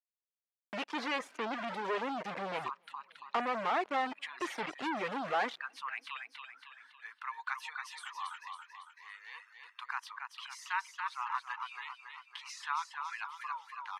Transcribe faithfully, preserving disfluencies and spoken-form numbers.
Dikici estiğini bir duvarın dibine. Ama madem bir sürü iyi yanım var. Provocazione sessuale. Detto cazzo, chissà cosa ha da dire, chissà come l'affronta.